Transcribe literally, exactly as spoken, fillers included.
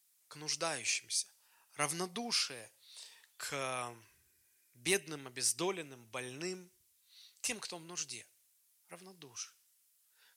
к нуждающимся, равнодушие к бедным, обездоленным, больным, тем, кто в нужде. Равнодушие.